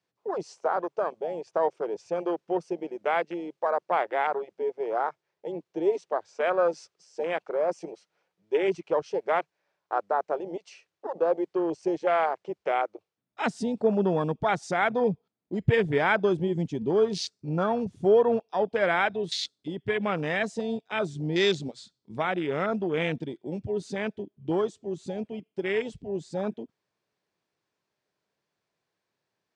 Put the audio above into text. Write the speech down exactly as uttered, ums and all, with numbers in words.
O Estado também está oferecendo possibilidade para pagar o I P V A em três parcelas sem acréscimos, desde que ao chegar a data limite, o débito seja quitado. Assim como no ano passado, o I P V A dois mil e vinte e dois não foram alterados e permanecem as mesmas, variando entre um por cento, dois por cento e três por cento